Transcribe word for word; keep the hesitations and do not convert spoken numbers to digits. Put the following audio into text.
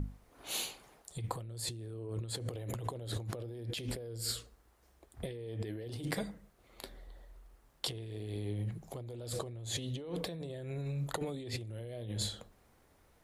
He conocido, no sé, por ejemplo, conozco un par de chicas eh, de Bélgica que cuando las conocí yo tenían como diecinueve años.